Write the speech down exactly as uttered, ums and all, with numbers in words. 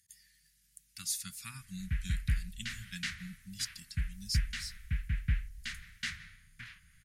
Das Verfahren birgt einen inhärenten Nichtdeterminismus.